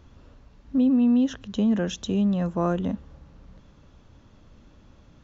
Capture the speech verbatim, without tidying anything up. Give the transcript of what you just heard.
мимимишки день рождения вали